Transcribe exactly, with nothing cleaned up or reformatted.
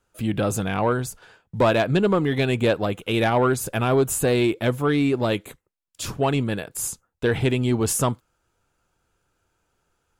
few dozen hours, but at minimum you're going to get like eight hours. And I would say every like twenty minutes they're hitting you with something